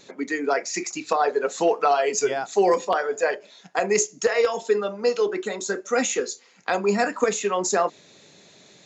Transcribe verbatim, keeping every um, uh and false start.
We do like sixty-five in a fortnight and yeah. four or five a day. And this day off in the middle became so precious. And we had a question on salvation